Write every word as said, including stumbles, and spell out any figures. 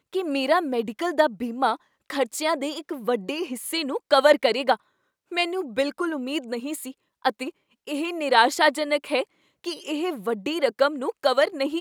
ਕੀ ਮੇਰਾ ਮੈਡੀਕਲ ਦਾ ਬੀਮਾ ਖ਼ਰਚਿਆਂ ਦੇ ਇੱਕ ਵੱਡੇ ਹਿੱਸੇ ਨੂੰ ਕਵਰ ਕਰੇਗਾ। ਮੈਨੂੰ ਬਿਲਕੁਲ ਉਮੀਦ ਨਹੀਂ ਸੀ ਅਤੇ ਇਹ ਨਿਰਾਸ਼ਾਜਨਕ ਹੈ ਕੀ ਇਹ ਵੱਡੀ ਰਕਮ ਨੂੰ ਕਵਰ ਨਹੀਂ